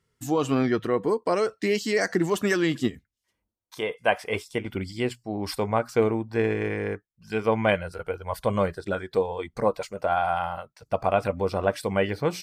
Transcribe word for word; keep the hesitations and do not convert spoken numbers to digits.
βουός με τον ίδιο τρόπο, παρότι έχει ακριβώς την ίδια λογική. Και εντάξει, έχει και λειτουργίες που στο Mac θεωρούνται δεδομένες, ρε παιδί μου, αυτονόητες. Δηλαδή το, η πρώτη, με τα, τα παράθυρα μπορείς να αλλάξεις το μέγεθος